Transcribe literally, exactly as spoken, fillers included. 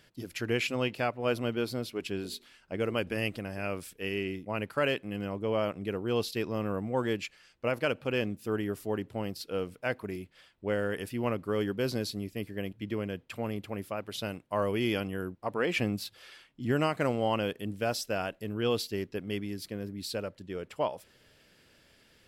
have traditionally capitalized my business, which is I go to my bank and I have a line of credit and then I'll go out and get a real estate loan or a mortgage, but I've got to put in thirty or forty points of equity, where if you want to grow your business and you think you're going to be doing a twenty, twenty-five percent R O E on your operations, you're not going to want to invest that in real estate that maybe is going to be set up to do at twelve.